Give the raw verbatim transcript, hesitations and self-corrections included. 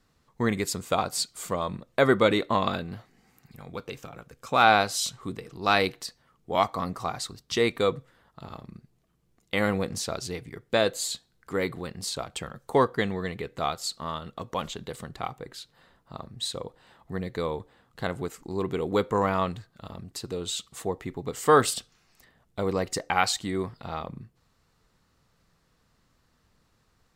We're going to get some thoughts from everybody on, you know, what they thought of the class, who they liked, walk-on class with Jacob. Um, Aaron went and saw Xavier Betts. Greg went and saw Turner Corcoran. We're going to get thoughts on a bunch of different topics. Um, so we're going to go kind of with a little bit of whip around um, to those four people. But first, I would like to ask you, um,